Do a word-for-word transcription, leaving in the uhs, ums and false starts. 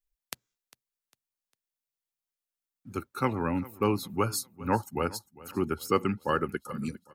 The Colorone flows west-northwest through the southern part of the commune.